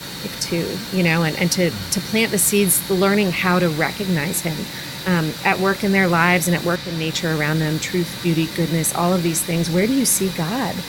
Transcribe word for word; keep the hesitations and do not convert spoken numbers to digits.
too, you know, and, and to, to plant the seeds, learning how to recognize him um, at work in their lives and at work in nature around them, truth, beauty, goodness, all of these things. Where do you see God?